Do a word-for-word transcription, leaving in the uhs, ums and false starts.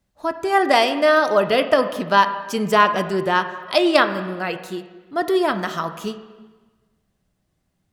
ꯍꯣꯇꯦꯜꯗ ꯑꯩꯅ ꯑꯣꯔꯗꯔ ꯇꯧꯈꯤꯕ ꯆꯤꯟꯖꯥꯛ ꯑꯗꯨꯗ ꯑꯩ ꯌꯥꯝꯅ ꯅꯨꯡꯉꯥꯏꯈꯤ꯫ ꯃꯗꯨ ꯌꯥꯝꯅ ꯍꯥꯎꯈꯤ꯫